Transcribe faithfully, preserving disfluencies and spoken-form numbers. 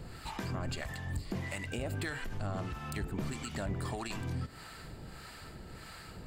project. And after um, you're completely done coating